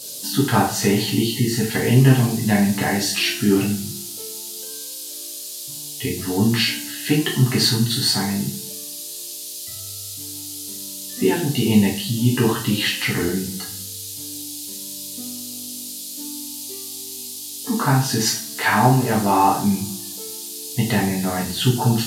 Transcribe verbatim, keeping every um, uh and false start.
dass du tatsächlich diese Veränderung in deinem Geist spüren, den Wunsch, fit und gesund zu sein, während die Energie durch dich strömt. Du kannst es kaum erwarten, mit deiner neuen Zukunft